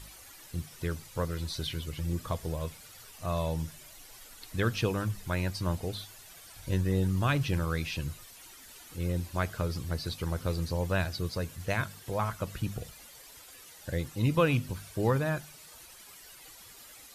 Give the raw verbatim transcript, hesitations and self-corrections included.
their brothers and sisters, which I knew a couple of, um, their children, my aunts and uncles, and then my generation, and my cousin, my sister, my cousins, all that. So it's like that block of people, right? Anybody before that,